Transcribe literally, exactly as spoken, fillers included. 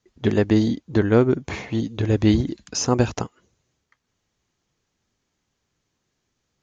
de l'abbaye de l'Aube puis de l'abbaye Saint-Bertin.